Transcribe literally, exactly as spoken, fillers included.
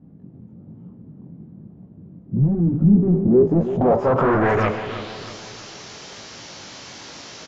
две тысячи двадцатого года.